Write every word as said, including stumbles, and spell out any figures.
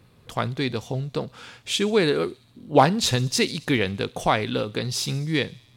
团队的轰动，是为了完成这一个人的快乐跟心愿